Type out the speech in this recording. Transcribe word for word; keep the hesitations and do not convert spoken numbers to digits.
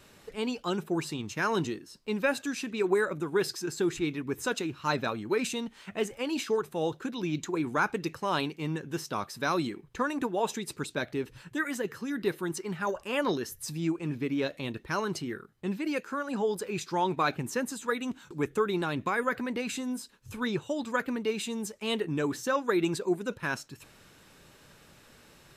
any unforeseen challenges. Investors should be aware of the risks associated with such a high valuation, as any shortfall could lead to a rapid decline in the stock's value. Turning to Wall Street's perspective, there is a clear difference in how analysts view Nvidia and Palantir. Nvidia currently holds a strong buy consensus rating with thirty-nine buy recommendations, three hold recommendations, and no sell ratings over the past three